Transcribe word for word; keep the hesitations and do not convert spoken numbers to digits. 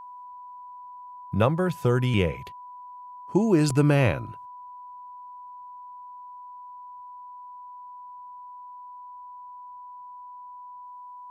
Number thirty-eight. Who is the man?